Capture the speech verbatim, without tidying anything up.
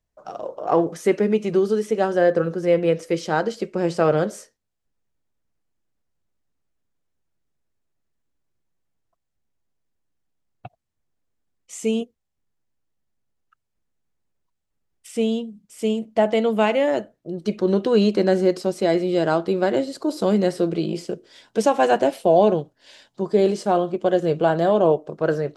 ao, ao ser permitido o uso de cigarros eletrônicos em ambientes fechados, tipo restaurantes? Sim, sim, sim. Tá tendo várias, tipo, no Twitter, nas redes sociais em geral, tem várias discussões, né, sobre isso. O pessoal faz até fórum, porque eles falam que, por exemplo, lá na Europa, por exemplo,